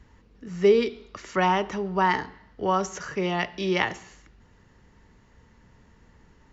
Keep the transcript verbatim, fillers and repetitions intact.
The flat one was here, yes.